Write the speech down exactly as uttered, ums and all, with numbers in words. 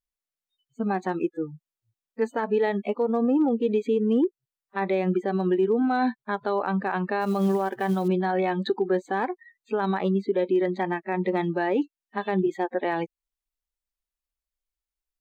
Semacam itu. Kestabilan ekonomi mungkin di sini, ada yang bisa membeli rumah atau angka-angka mengeluarkan nominal yang cukup besar, selama ini sudah direncanakan dengan baik, akan bisa terrealisasi.